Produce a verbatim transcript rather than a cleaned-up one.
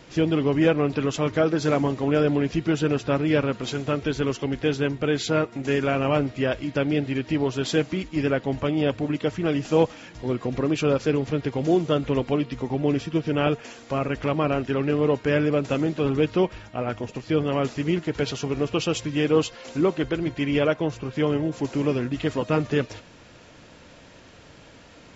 del Gobierno entre los alcaldes de la Mancomunidad de Municipios de Nuestra Ría, representantes de los comités de empresa de la Navantia y también directivos de SEPI y de la compañía pública finalizó con el compromiso de hacer un frente común, tanto en lo político como en lo institucional, para reclamar ante la Unión Europea el levantamiento del veto a la construcción naval civil que pesa sobre nuestros astilleros, lo que permitiría la construcción en un futuro del dique flotante.